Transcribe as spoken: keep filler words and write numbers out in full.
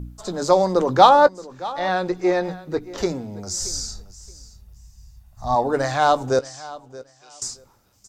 in his own little gods and in the kings. Uh, we're going to have this